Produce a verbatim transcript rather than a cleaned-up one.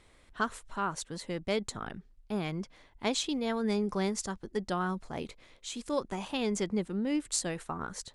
Half past was her bedtime, and, as she now and then glanced up at the dial plate, she thought the hands had never moved so fast.